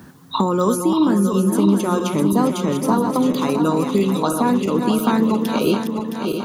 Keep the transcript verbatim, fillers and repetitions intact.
何老師問現正在長洲長洲東堤路勸何生早啲返屋企